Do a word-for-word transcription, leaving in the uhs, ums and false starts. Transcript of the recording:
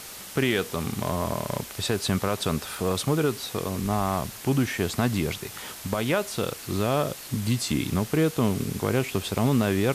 При этом пятьдесят семь процентов смотрят на будущее с надеждой, боятся за детей, но при этом говорят, что все равно, наверное,